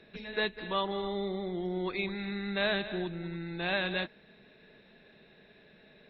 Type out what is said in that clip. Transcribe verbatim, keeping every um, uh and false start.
استكبروا إنا كنا لكم